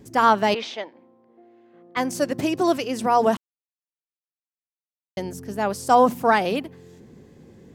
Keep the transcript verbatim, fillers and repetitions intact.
starvation. And so the people of Israel were because they were so afraid